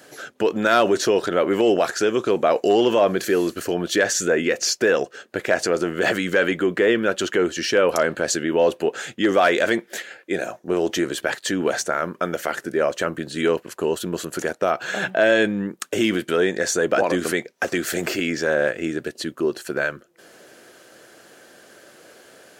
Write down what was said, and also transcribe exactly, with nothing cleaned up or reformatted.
But now we're talking about, we've all waxed lyrical about all of our midfielders' performance yesterday, yet still, Paquetá has a very, very good game, and that just goes to show how impressive he was. But you're right, I think, you know, with all due respect to West Ham, and the fact that they are champions of Europe, of course, we mustn't forget that. Um, he was brilliant yesterday, but One I do think I do think he's uh, he's a bit too good for them.